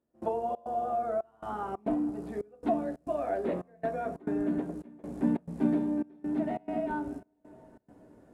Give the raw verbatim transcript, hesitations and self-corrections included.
For I'm moving to the park for a liquor never been.